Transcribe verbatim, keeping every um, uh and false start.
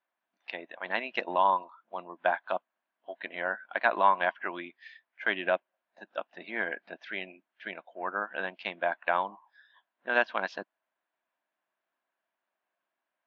Okay, I mean, I didn't get long when we're back up poking here. I got long after we traded up to, up to here to three and three and a quarter, and then came back down. You know, that's when I said